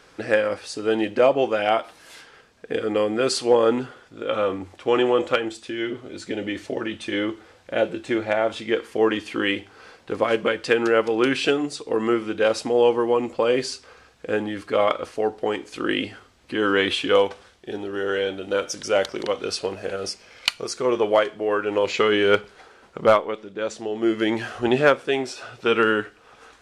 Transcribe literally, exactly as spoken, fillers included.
and a half. So then you double that, and on this one, um, twenty-one times two is going to be forty-two. Add the two halves, you get forty-three. Divide by ten revolutions, or move the decimal over one place, and you've got a four point three gear ratio in the rear end, and that's exactly what this one has. Let's go to the whiteboard and I'll show you about what the decimal moving. When you have things that are